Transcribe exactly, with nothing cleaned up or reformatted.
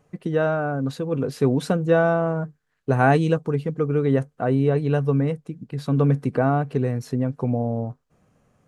es que ya, no sé, pues, la- se usan ya las águilas, por ejemplo, creo que ya hay águilas domésticas que son domesticadas, que les enseñan como